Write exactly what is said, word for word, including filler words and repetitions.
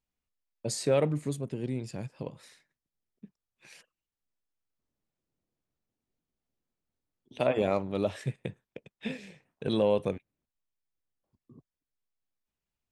بس يا رب الفلوس ما تغريني ساعتها بقى. لا يا عم لا. الا وطني.